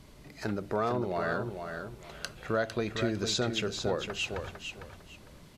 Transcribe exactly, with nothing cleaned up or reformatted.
and the brown wire directly to the sensor ports.